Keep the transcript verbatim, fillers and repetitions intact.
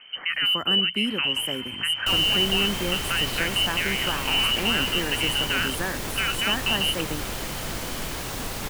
And for unbeatable savings, from premium gifts to show-stopping flowers and irresistible desserts, start by saving